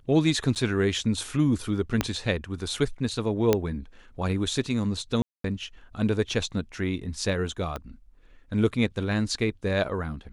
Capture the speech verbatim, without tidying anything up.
All these considerations flew through the prince's head with the swiftness of a whirlwind while he was sitting on the stone bench under the chestnut tree in Sarah's garden, and looking at the landscape there around him.